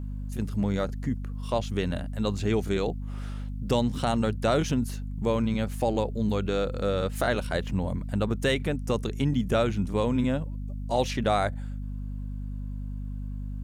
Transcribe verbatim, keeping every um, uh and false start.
twintig miljard kuub gas winnen, en dat is heel veel, dan gaan er duizend woningen vallen onder de uh, veiligheidsnorm. En dat betekent dat er in die duizend woningen, als je daar